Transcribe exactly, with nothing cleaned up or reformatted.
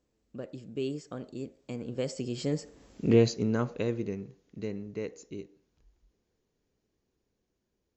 But if based on it and investigations, there's enough evidence, then that's it.